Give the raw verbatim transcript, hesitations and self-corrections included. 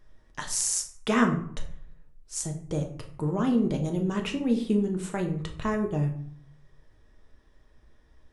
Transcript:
"A scamp," said Dick, grinding an imaginary human frame to powder.